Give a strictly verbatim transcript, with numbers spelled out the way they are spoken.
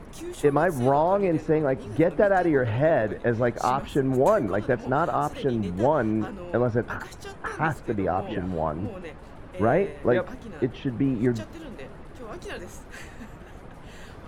Am I wrong in saying, like, get that out of your head as, like, option one? Like, that's not option one unless it has to be option one, right? Like, yep. It should be your...